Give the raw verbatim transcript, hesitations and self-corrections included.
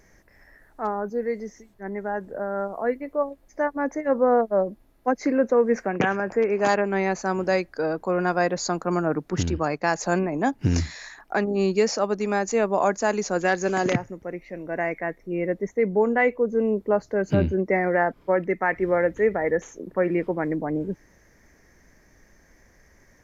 हजुर रेडिसी धन्यवाद। अ, अहिलेको अवस्थामा चाहिँ अब पछिल्लो चौबिस घण्टामा चाहिँ एघार नयाँ सामुदायिक अ, कोरोना भाइरस सङ्क्रमणहरू पुष्टि हुँ, भएका छन् होइन। हुँ। अनि यस अवधिमा चाहिँ अब अडचालिस हजार जनाले आफ्नो परीक्षण गराएका थिए र त्यस्तै बोन्डाईको जुन क्लस्टर छ, हुँ। जुन त्यहाँ एउटा बर्थडे पार्टीबाट चाहिँ भाइरस फैलिएको भन्ने भनिएको